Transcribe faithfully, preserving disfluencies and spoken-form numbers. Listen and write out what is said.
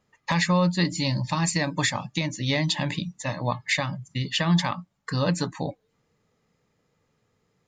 他说最近发现不少电子烟产品在网上及商场格子铺